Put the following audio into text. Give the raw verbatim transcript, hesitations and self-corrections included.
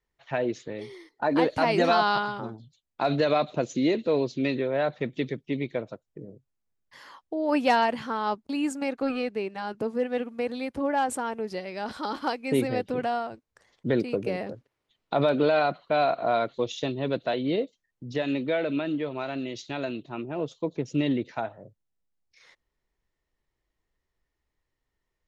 अट्ठाईस है। अगर अब अट्ठाईस, जब आप हाँ। हाँ, अब जब आप फंसिए तो उसमें जो है आप फिफ्टी फिफ्टी भी कर सकते हो। ओ यार, हाँ प्लीज मेरे को ये देना, तो फिर मेरे मेरे लिए थोड़ा आसान हो जाएगा। हाँ, आगे ठीक से है, मैं ठीक, थोड़ा। बिल्कुल ठीक है। बिल्कुल। अब अगला आपका क्वेश्चन है, बताइए, जनगण मन जो हमारा नेशनल एंथम है उसको किसने लिखा है?